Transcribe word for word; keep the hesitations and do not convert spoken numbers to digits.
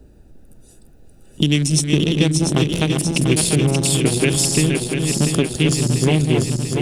Il existait également un trafic de semences sur Bersée, entreprise blondienne.